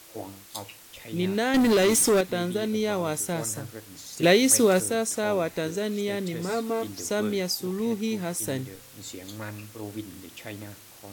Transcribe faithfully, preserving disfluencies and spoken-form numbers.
Ni nani rais wa Tanzania wa sasa? Rais wa sasa wa Tanzania ni Mama Samia Suluhu Hassan.